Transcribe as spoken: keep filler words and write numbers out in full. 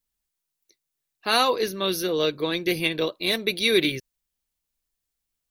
How is Mozilla going to handle ambiguities?